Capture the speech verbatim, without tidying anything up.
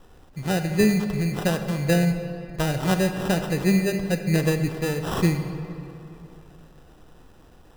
By the winds in south on them, by others such as England had never before seen.